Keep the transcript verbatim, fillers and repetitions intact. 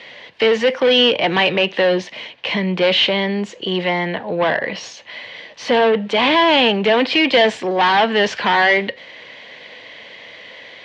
physically, it might make those conditions even worse. So dang, don't you just love this card?